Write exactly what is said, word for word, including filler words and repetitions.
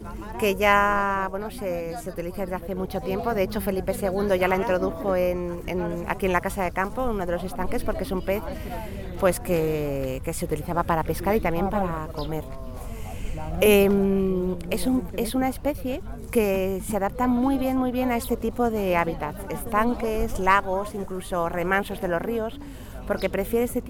que ya bueno se, se utiliza desde hace mucho tiempo. De hecho, Felipe segundo ya la introdujo en, en, aquí en la Casa de Campo, en uno de los estanques, porque es un pez pues que, que se utilizaba para pescar y también para comer. Eh, es, un, es una especie que se adapta muy bien, muy bien a este tipo de hábitats, estanques, lagos, incluso remansos de los ríos, porque prefiere este